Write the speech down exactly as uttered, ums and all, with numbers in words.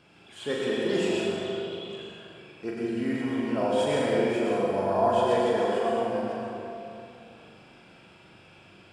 Such as this is, if you're using, you know, sinews or, or R C X L